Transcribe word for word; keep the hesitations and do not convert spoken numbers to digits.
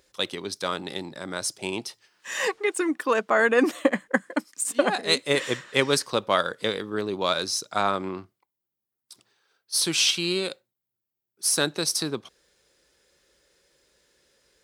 like it was done in M S Paint. Get some clip art in there. I'm sorry. Yeah, it, it, it, it was clip art. It, it really was. Um, so she sent this to the